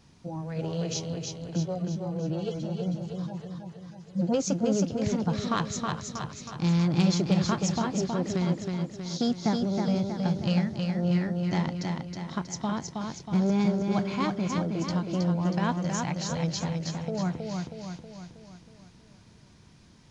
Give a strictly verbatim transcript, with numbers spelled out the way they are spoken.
more radiation, absorbs more radiation. Basically, you can have a hot spot, and as you get hot spots, you can kind of heat that little bit of air, air, air, that, that hot spot, and then what happens, we'll be talking more about this actually in chapter four.